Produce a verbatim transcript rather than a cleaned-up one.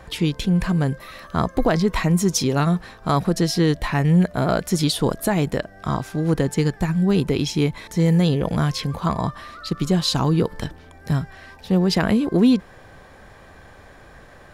去听他们啊，不管是谈自己啦啊，或者是谈呃自己所在的啊服务的这个单位的一些这些内容啊情况哦，是比较少有的啊，所以我想哎，无意